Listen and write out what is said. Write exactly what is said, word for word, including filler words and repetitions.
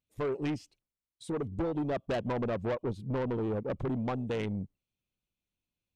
for at least sort of building up that moment of what was normally a, a pretty mundane